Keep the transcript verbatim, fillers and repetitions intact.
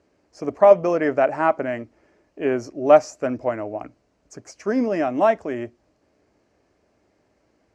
So the probability of that happening is less than zero point zero one. It's extremely unlikely,